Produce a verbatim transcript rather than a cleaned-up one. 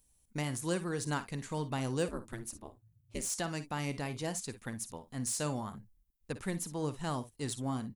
Man's liver is not controlled by a liver principle, his stomach by a digestive principle, and so on. The principle of health is one.